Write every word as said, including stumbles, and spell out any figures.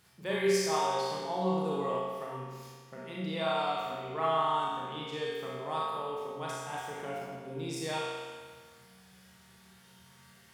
various scholars from all over the world, from from India, from Iran, from Egypt, from Morocco, from West Africa, from Indonesia,